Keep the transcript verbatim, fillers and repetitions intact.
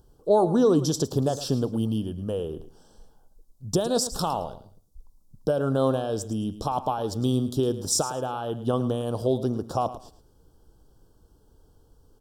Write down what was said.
or really just a connection that we needed made. Dennis Collin, better known as the Popeyes meme kid, the side-eyed young man holding the cup.